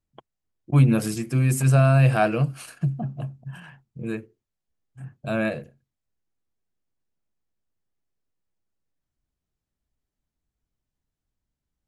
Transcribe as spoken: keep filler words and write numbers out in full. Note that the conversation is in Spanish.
Uy, no sé si tuviste esa de Halo. Sí. A ver,